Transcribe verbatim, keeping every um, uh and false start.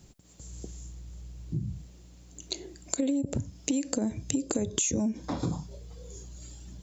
клип пика пикачу